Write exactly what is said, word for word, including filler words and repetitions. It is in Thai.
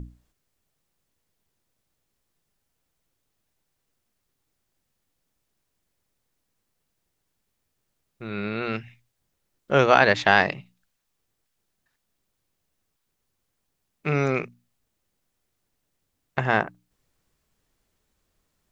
อืมเออก็อาจจะใช่อืมอ่ะฮะ